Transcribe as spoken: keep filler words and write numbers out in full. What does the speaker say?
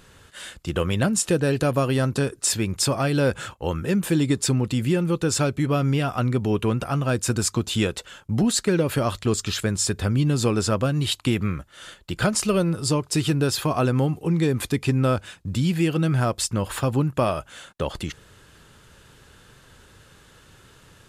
Die Dominanz der Delta-Variante zwingt zur Eile. Um Impfwillige zu motivieren, wird deshalb über mehr Angebote und Anreize diskutiert. Bußgelder für achtlos geschwänzte Termine soll es aber nicht geben. Die Kanzlerin sorgt sich indes vor allem um ungeimpfte Kinder. Die wären im Herbst noch verwundbar. Doch die